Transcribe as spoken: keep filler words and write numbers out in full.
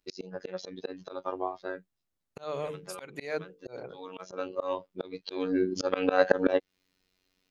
تسعين هتلاقي نفسك بتأدي تلاتة أربعة، فاهم؟ اه إنما اه أنت لو ما فرديات. أنت تقول مثلا أه لو جيت تقول زمان بقى كام لعيب